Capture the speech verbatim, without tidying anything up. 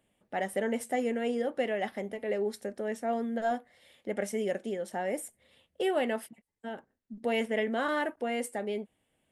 Para ser honesta, yo no he ido, pero la gente que le gusta toda esa onda le parece divertido, ¿sabes? Y bueno, fu- ah, puedes ver el mar, puedes también